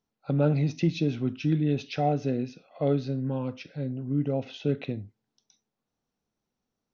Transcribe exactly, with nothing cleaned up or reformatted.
Among his teachers were Julius Chazes, Ozan March, and Rudolf Serkin.